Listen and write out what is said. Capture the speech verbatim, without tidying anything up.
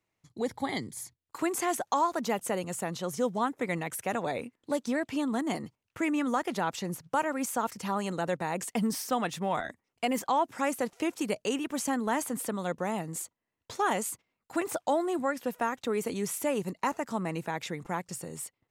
with Quince. Quince has all the jet-setting essentials you'll want for your next getaway, like European linen, premium luggage options, buttery soft Italian leather bags, and so much more. And is all priced at fifty to eighty percent less than similar brands. Plus, Quince only works with factories that use safe and ethical manufacturing practices.